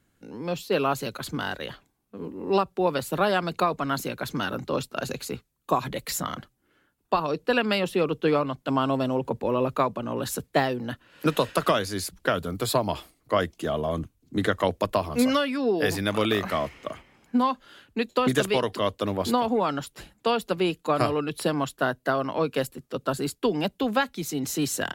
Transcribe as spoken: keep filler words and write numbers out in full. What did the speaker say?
myös siellä asiakasmääriä. Lappu ovessa, rajaamme kaupan asiakasmäärän toistaiseksi kahdeksaan. Pahoittelemme, jos jouduttu jonottamaan oven ulkopuolella kaupan ollessa täynnä. No totta kai siis käytäntö sama kaikkialla on mikä kauppa tahansa. No juu. Ei sinne voi liikaa ottaa. No nyt toista Mites porukka on ottanut vastaan? No huonosti. Toista viikkoa on ha. ollut nyt semmoista, että on oikeasti tota, siis tungettu väkisin sisään.